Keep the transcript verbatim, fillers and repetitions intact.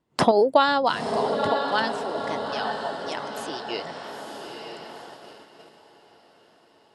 土瓜灣港土灣附近有冇幼稚園？